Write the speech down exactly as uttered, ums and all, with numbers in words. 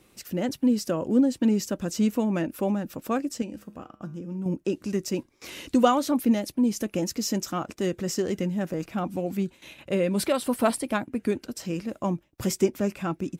finansminister og udenrigsminister, partiformand, formand for Folketinget, for bare at nævne nogle enkelte ting. Du var jo som finansminister ganske centralt øh, placeret i den her valgkamp, hvor vi øh, måske også for første gang begyndte at tale om præsidentvalgkampe i